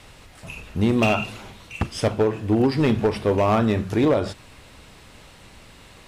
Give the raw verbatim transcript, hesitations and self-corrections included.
njima sa dužnim poštovanjem prilazi